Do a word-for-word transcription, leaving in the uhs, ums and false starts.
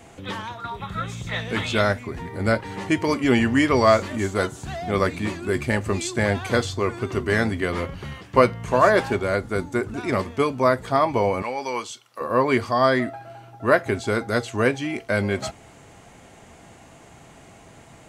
Exactly, and that people, you know, you read a lot is that, you know, like you, they came from Stan Kessler, put the band together, but prior to that, that, that you know, the Bill Black combo and all those early high records, that that's Reggie, and it's